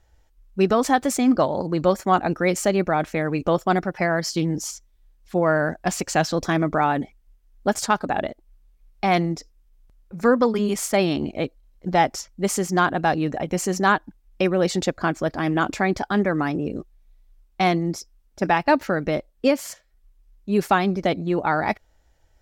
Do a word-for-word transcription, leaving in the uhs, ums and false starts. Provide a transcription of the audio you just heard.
we both have the same goal. We both want a great study abroad fair. We both want to prepare our students for a successful time abroad. Let's talk about it. And verbally saying it, that this is not about you. This is not a relationship conflict. I'm not trying to undermine you. And to back up for a bit, if you find that you are